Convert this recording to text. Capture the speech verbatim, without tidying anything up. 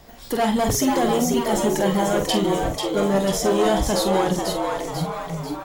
Tras la cita olímpica se trasladó a Chile, donde residió hasta su muerte.